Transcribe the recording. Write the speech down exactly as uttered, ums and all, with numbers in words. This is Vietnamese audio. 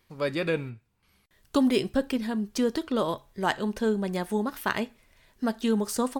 và gia đình. Cung điện Buckingham chưa tiết lộ loại ung thư mà nhà vua mắc phải, mặc dù một số phóng